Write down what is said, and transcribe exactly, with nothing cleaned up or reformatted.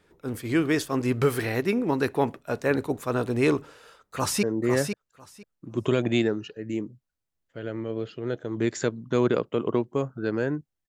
een figuur geweest van die bevrijding, want hij kwam uiteindelijk ook vanuit een heel klassiek... klassiek, klassiek. بطولة جديدة مش قديمة. فلما برشلونة كان بيكسب دوري أبطال أوروبا زمان